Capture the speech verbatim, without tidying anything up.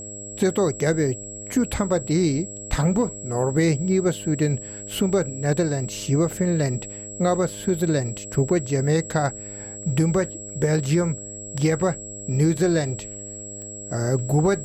제도 개베 주탐바디 당부 노르웨이 니버 스웨덴 숨바 네덜란드 시바 핀란드 나바 스위트저랜드 주바 자메이카 둠바 벨지엄 게바 뉴질랜드 구바